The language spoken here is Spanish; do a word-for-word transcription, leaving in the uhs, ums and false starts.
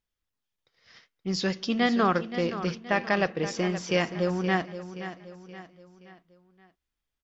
En su esquina norte destaca la presencia de una